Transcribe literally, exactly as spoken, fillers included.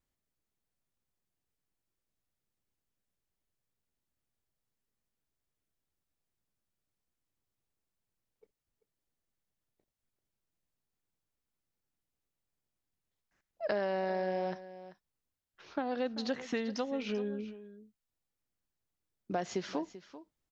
Euh... Arrête de dire que c'est évident, je... Bah c'est faux.